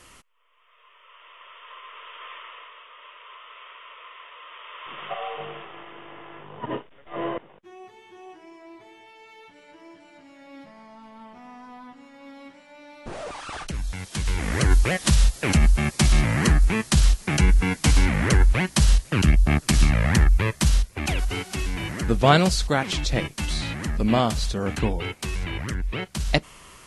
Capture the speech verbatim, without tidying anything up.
The Vinyl Scratch Tapes, The Master Record.